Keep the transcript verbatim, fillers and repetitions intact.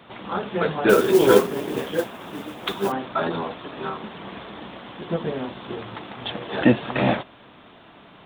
But still, it's true. I know. There's nothing else to do. It's